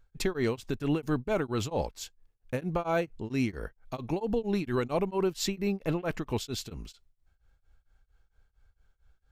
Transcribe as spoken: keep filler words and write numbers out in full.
materials that deliver better results. And by Lear, a global leader in automotive seating and electrical systems.